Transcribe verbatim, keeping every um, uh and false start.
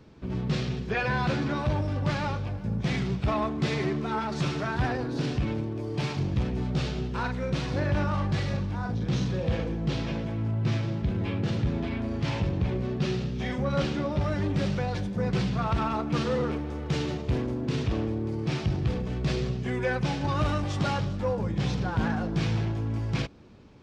Then out of nowhere, you caught me by surprise. I couldn't help it, I just said. You were doing your best, prim and proper. You never once let go of your style.